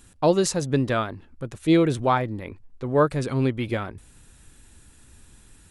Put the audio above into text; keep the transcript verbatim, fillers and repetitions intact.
All this has been done, but the field is widening. The work has only begun.